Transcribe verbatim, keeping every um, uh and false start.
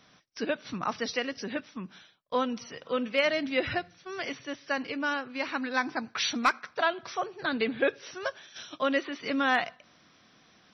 zu hüpfen, auf der Stelle zu hüpfen. Und, und während wir hüpfen, ist es dann immer, wir haben langsam Geschmack dran gefunden an dem Hüpfen. Und es ist immer